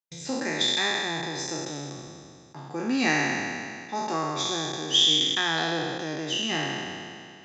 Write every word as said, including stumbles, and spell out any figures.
Szokás elváltoztatnunk, akkor milyen hatalmas lehetőség áll előtted, és milyen